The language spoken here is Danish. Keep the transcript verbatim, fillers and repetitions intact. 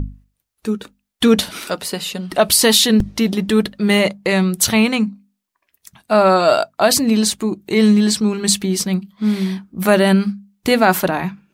Dut. Dut. Obsession. Obsession, diddly dut, med øhm, træning. Og også en lille, spu- en lille smule med spisning. Mm. Hvordan det var for dig?